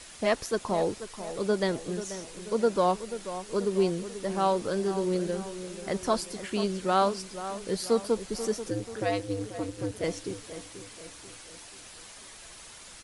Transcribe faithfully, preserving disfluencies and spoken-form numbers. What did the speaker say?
Perhaps the cold, or the dampness, or the dark, or the wind that howled under the window and tossed the trees roused a sort of persistent craving for the fantastic.